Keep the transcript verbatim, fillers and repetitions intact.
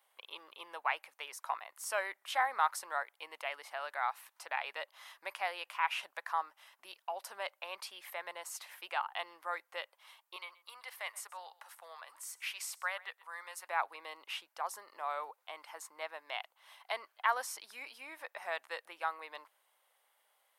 in, in the wake of these comments. So Sharri Markson wrote in the Daily Telegraph today that Michaelia Cash had become the ultimate anti-feminist figure, and wrote that in an indefensible performance, she spread rumours about women she doesn't know and has never met. And Alice, you, you've heard that the young women